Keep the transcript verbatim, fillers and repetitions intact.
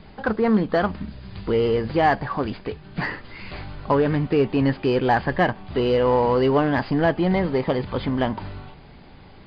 La cartilla militar, pues ya te jodiste. Obviamente tienes que irla a sacar, pero de igual manera, si no la tienes, deja el espacio en blanco.